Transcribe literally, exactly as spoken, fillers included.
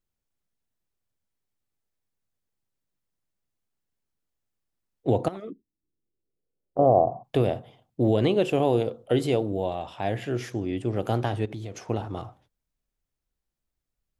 我刚哦，对，我那个时候，而且我还是属于就是刚大学毕业出来嘛。